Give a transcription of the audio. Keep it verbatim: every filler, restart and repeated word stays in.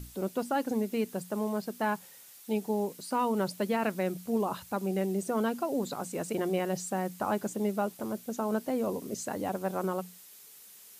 Tuossa aikaisemmin viittasi, että muun muassa tämä niin kuin saunasta järveen pulahtaminen, niin se on aika uusi asia siinä mielessä, että aikaisemmin välttämättä saunat ei ollut missään järven rannalla.